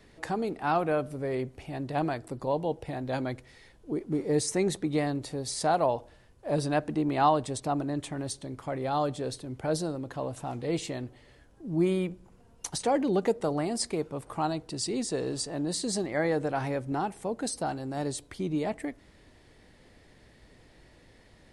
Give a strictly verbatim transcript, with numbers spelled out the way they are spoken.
Coming out of the pandemic, the global pandemic, we, we, as things began to settle, as an epidemiologist, I'm an internist and cardiologist and president of the McCullough Foundation, we started to look at the landscape of chronic diseases, and this is an area that I have not focused on, and that is pediatric